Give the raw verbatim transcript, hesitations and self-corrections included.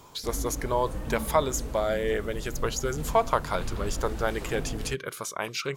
dass das genau der Fall ist, bei, wenn ich jetzt beispielsweise einen Vortrag halte, weil ich dann deine Kreativität etwas einschränke